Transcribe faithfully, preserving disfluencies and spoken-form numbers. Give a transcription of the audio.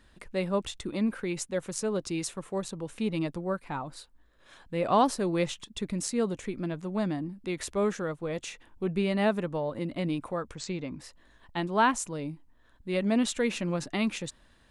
They hoped to increase their facilities for forcible feeding at the workhouse. They also wished to conceal the treatment of the women, the exposure of which would be inevitable in any court proceedings. And lastly, the administration was anxious